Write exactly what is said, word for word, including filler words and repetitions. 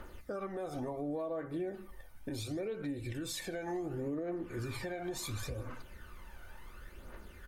Arma d Nuɣwara-agi, yezmer ad yeglu s kra n wuguren di kra n yisebtar.